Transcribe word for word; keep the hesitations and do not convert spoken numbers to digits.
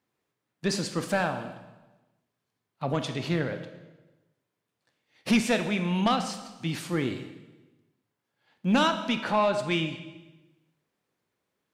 This is profound. I want you to hear it. He said we must be free, not because we